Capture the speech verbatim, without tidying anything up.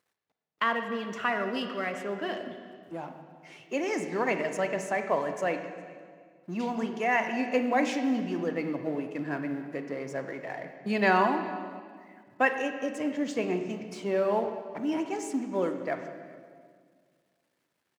out of the entire week where I feel good. Yeah. It is. You're right. It's like a cycle. It's like you only get, you, and why shouldn't you be living the whole week and having good days every day? You know? But it, it's interesting, I think, too. I mean, I guess some people are definitely,